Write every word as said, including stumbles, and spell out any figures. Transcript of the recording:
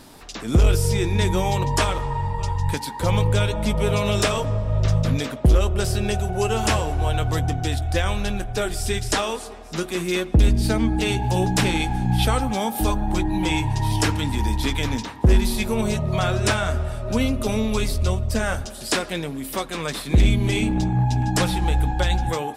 They love to see a nigga on the bottom. Catch a come up, gotta keep it on the low. A nigga plug, bless a nigga with a hoe. Wanna break the bitch down in the thirty-six hoes. Look at here, bitch, I'm A-OK. Shawty won't fuck with me. She stripping you, the jigging, and lady, she gon' hit my line. We ain't gon' waste no time. She sucking and we fucking like she need me. But she make a bankroll.